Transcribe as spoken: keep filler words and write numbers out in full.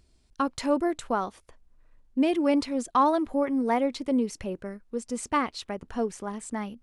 October twelfth. Midwinter's all-important letter to the newspaper was dispatched by the post last night.